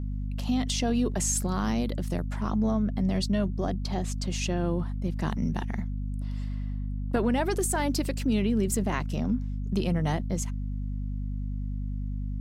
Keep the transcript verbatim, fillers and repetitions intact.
can't show you a slide of their problem, and there's no blood test to show they've gotten better. But whenever the scientific community leaves a vacuum, the internet is